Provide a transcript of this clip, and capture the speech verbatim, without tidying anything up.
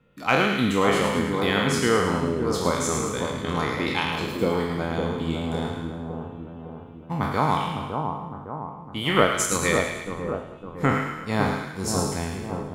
I don't enjoy shopping, but the atmosphere of a mall is quite something, and like the act of going there, being there. Oh my god. Oh my god. You're right, still here. Yeah, this whole thing.